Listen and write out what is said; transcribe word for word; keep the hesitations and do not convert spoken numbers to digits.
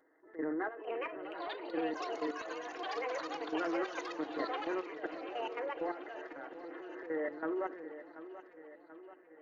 Pero nada